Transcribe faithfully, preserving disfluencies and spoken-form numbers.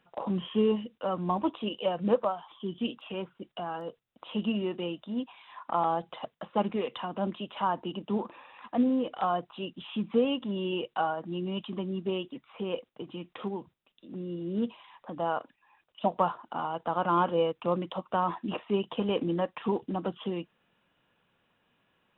공시 마부치 메바 수지 체 체기 유베기 어 서규 타담지 차디기도 아니 지 시제기 니뉴진의 니베기 체 이제 투이 다다 속바 다가라레 좀이 톱다 믹스에 켈레 미나 투 넘버 투